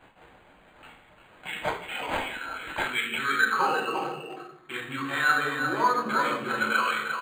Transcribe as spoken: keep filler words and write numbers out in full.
To endure the cold, if you have a warm drink in the belly.